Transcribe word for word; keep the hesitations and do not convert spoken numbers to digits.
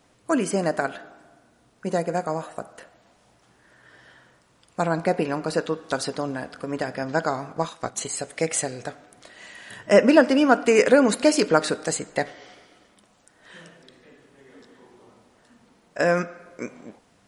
oli see nädal midagi väga vahvat. Ma arvan, Käbil on ka see tuttav see tunne, et kui midagi on väga vahvat, siis saab kekselda. Millal te viimati rõõmust käsi plaksutasite?